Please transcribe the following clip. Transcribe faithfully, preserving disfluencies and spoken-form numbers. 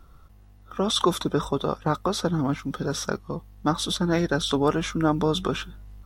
راست گفته به خدا رقاصن همشون پدسگا، مخصوصا اگه دست و بالشون هم باز باشه.